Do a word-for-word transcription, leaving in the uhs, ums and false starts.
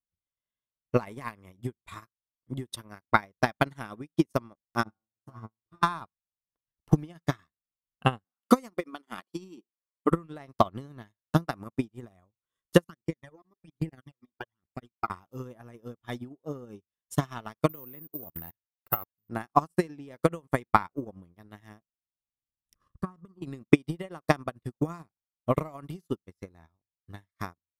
หลายอย่างเนี่ยหยุดพักหยุดชะงักไป แต่ปัญหาวิกฤตสมอ่าสภาพภูมิอากาศ อ่า ก็ยังเป็นปัญหาที่รุนแรงต่อเนื่องนะ ตั้งแต่เมื่อปีที่แล้ว จะสังเกตได้ว่าเมื่อปีที่แล้วเนี่ยมีปัญหาไฟป่าเอยอะไรเอยพายุเอยสหรัฐก็โดนเล่นอ่วมนะครับ นะออสเตรเลียก็โดนไฟป่าอ่วมเหมือนกันนะฮะกลายเป็นอีกหนึ่งปีที่ได้รับการบันทึกว่าร้อนที่สุดไปเสียแล้วนะครับ